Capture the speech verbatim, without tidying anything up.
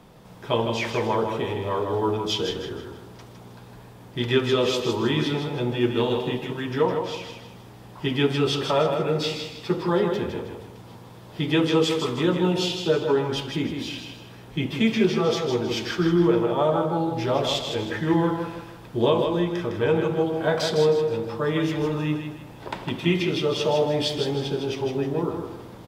comes from our King, our Lord and Savior. He gives us the reason and the ability to rejoice. He gives us confidence to pray to him. He gives us forgiveness that brings peace. He teaches us what is true and honorable, just and pure, lovely, commendable, excellent, and praiseworthy. He teaches us all these things in his holy word.